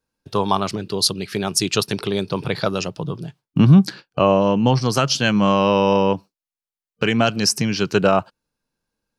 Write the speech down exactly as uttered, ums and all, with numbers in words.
toho manažmentu osobných financií, čo s tým klientom prechádzaš a podobne. Uh-huh. Uh, možno začnem uh, primárne s tým, že teda